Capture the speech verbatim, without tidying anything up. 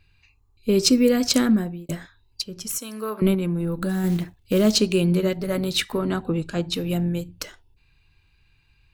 Ekibira ky'amabira kye kisinga obunene mu Uganda era kigendera ddala ne kikoona ku bikajjo bya Mmetta.